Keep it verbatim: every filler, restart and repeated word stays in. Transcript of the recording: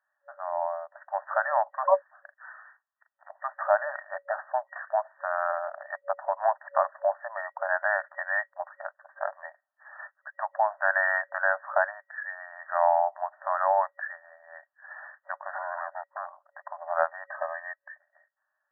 Alors, euh, parce qu'Australie, on peut, surtout Australie, il y a personne qui, je pense, euh, il n'y a pas trop de monde qui parle français, mais le Canada, le Québec, Montréal, tout ça, mais ce que tu penses d'aller, d'aller en Australie, puis genre, monde solo, et puis découvrir, découvrir la vie, travailler, puis